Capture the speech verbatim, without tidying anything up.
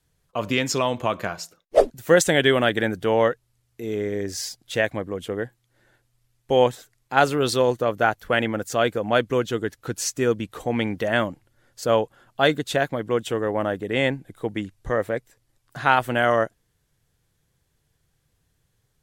of the Insuleoin podcast. The first thing I do when I get in the door is check my blood sugar. But as a result of that twenty minute cycle, my blood sugar could still be coming down. So I could check my blood sugar when I get in. It could be perfect. Half an hour